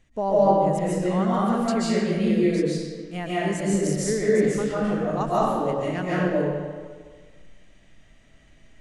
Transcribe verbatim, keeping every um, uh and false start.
Paul has been on the frontier many years and is an experienced hunter of buffalo and antelope.